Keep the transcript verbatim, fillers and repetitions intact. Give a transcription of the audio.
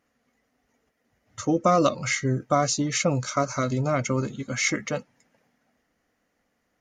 图巴冷是巴西圣卡塔琳娜州的一个市镇。